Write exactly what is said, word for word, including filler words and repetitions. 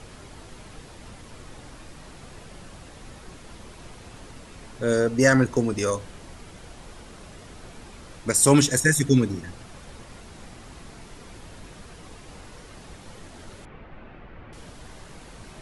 آه بيعمل كوميدي اه. بس هو مش اساسي كوميدي يعني.